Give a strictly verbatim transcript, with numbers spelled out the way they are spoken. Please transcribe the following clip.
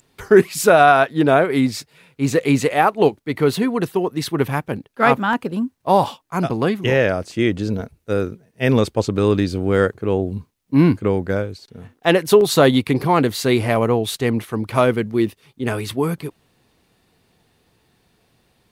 for his, uh, you know, his, his, his outlook, because who would have thought this would have happened? Great uh, marketing. Oh, unbelievable. Uh, yeah, it's huge, isn't it? The endless possibilities of where it could all mm. could all go. So. And it's also, you can kind of see how it all stemmed from COVID with, you know, his work at